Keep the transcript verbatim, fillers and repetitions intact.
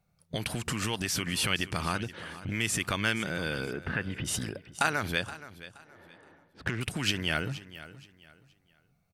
On trouve toujours des solutions et des parades, mais c'est quand même euh, très difficile. À l'inverse, ce que je trouve génial,